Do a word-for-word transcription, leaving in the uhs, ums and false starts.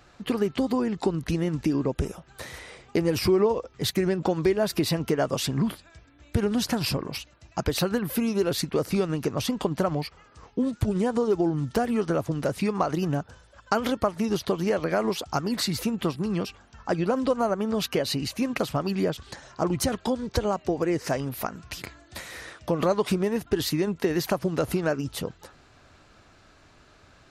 dentro de todo el continente europeo. En el suelo escriben con velas que se han quedado sin luz. Pero no están solos. A pesar del frío y de la situación en que nos encontramos, un puñado de voluntarios de la Fundación Madrina han repartido estos días regalos a mil seiscientos niños, ayudando nada menos que a seiscientas familias a luchar contra la pobreza infantil. Conrado Jiménez, presidente de esta fundación, ha dicho: